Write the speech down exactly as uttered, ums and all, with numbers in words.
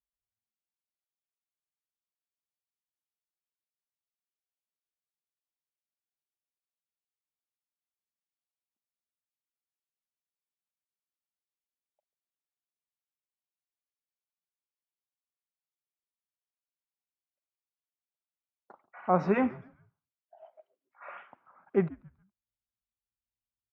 Ah sì? E